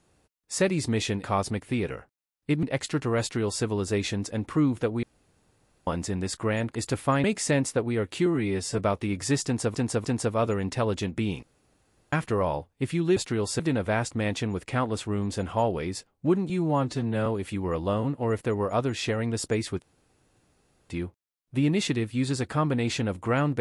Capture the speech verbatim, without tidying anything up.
SETI's mission: Cosmic Theater. It met extraterrestrial civilizations and prove that we ones in this grand is to find make sense that we are curious about the existence of of other intelligent beings. After all, if you lived in a vast mansion with countless rooms and hallways, wouldn't you want to know if you were alone or if there were others sharing the space with you? The initiative uses a combination of ground